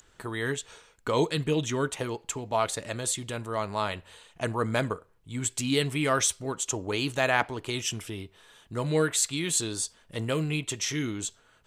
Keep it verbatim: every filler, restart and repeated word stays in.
careers, go and build your t- toolbox at M S U Denver Online. And remember, use D N V R Sports to waive that application fee. No more excuses and no need to choose.